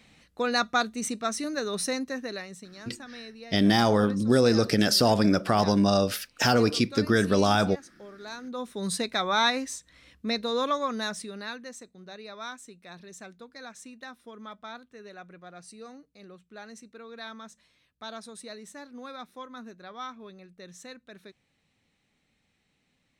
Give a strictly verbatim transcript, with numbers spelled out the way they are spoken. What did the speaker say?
con la participación de docentes de la enseñanza media. And now we're really looking at solving the problem of how do we keep the grid reliable. Orlando Fonseca Báez, metodólogo nacional de secundaria básica, resaltó que la cita forma parte de la preparación en los planes y programas para socializar nuevas formas de trabajo en el tercer perfeccionamiento.